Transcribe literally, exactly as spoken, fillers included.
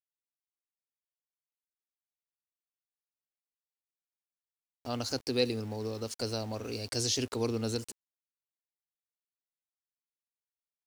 آه، أنا خدت بالي من الموضوع ده في كذا مرّة، يعني كذا شركة برضه نزلت